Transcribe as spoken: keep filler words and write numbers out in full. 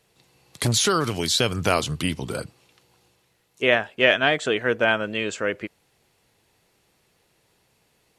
Conservatively, seven thousand people dead. Yeah, yeah, and I actually heard that on the news, right? People